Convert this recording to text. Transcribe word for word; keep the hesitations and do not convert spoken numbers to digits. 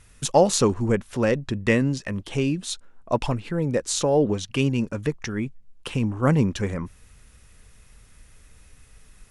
also who had fled to dens and caves, upon hearing that Saul was gaining a victory, came running to him.